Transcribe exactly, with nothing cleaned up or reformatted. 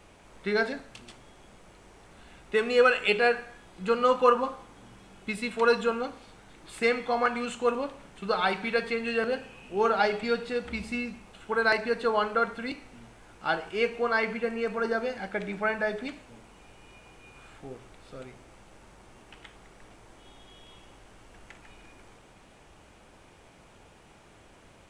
ঠিক আছে, তেমনি এবার এটার জন্যও করব, পিসি ফোরের জন্য সেম কমান্ড ইউজ করব, শুধু আইপিটা চেঞ্জ হয়ে যাবে। ওর আইপি হচ্ছে পিসি ফোরের আইপি হচ্ছে ওয়ান ডট থ্রি, আর এ কোন আইপিটা নিয়ে পড়ে যাবে একটা ডিফারেন্ট আইপি ফোর, সরি